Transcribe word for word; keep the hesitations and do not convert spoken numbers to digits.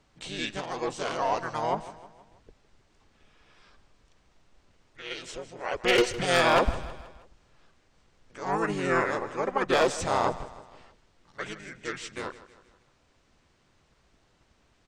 Chi kan man säga anen av? So for my base path, go over here, I'm gonna go to my desktop, I'm gonna give you a dictionary.